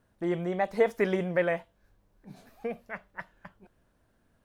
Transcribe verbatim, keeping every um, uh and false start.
ทีมนี้แม่เทพศิรินไปเลย